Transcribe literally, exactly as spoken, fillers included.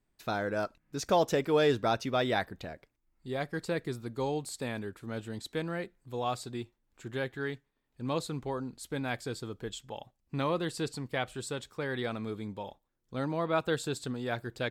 fired up. This call takeaway is brought to you by YakerTech. YakerTech is the gold standard for measuring spin rate, velocity, trajectory, and most important, spin axis of a pitched ball. No other system captures such clarity on a moving ball. Learn more about their system at yaker tech